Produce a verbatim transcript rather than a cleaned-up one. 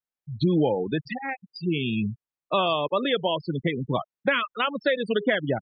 duo, the tag team of Aaliyah Boston and Caitlin Clark. Now, I'm going to say this with a caveat.